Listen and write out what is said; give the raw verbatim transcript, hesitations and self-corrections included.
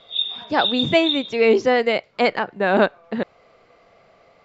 ya we say situation then add up the